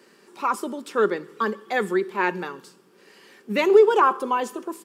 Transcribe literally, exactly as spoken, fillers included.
possible turban on every pad mount. Then we would optimize the performance